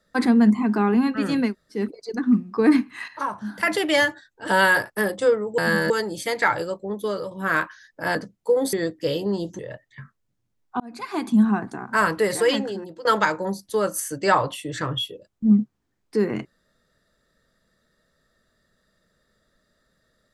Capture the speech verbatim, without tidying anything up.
成本太高了，因为毕竟嗯。美国学费真的很贵。哦，他这边呃呃，就是如果如果你先找一个工作的话，呃，公司给你补贴哦，这还挺好的，啊，对，所以这还可以。你你不能把工作辞掉去上学。嗯，对。